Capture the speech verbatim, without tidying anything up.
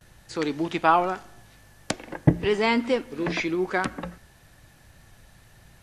Buti Paola. Presente. Rusci Luca.